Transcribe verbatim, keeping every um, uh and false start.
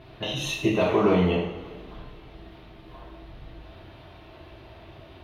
Alice est à Bologne.